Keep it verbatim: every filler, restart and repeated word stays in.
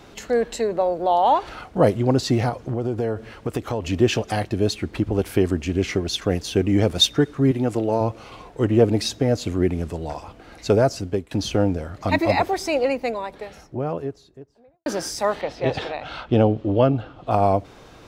true to the law? Right. You want to see how whether they're what they call judicial activists or people that favor judicial restraint. So do you have a strict reading of the law, or do you have an expansive reading of the law? So that's the big concern there. On, have you ever the, seen anything like this? Well, it's it's. I mean, it was a circus yesterday. It, you know, one. Uh,